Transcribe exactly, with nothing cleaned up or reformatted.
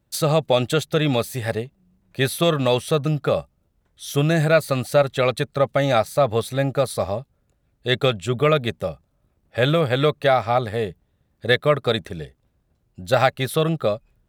ଶହ ପଞ୍ଚସ୍ତରୀ ମସିହାରେ କିଶୋର୍ ନୌସଦ୍‌ଙ୍କ 'ସୁନେହେରା ସଂସାର୍' ଚଳଚ୍ଚିତ୍ର ପାଇଁ ଆଶା ଭୋସ୍‌ଲେଙ୍କ ସହ ଏକ ଯୁଗଳ ଗୀତ 'ହେଲୋ ହେଲୋ କ୍ୟା ହାଲ୍ ହେ' ରେକର୍ଡ କରିଥିଲେ, ଯାହା କିଶୋର୍‌ଙ୍କ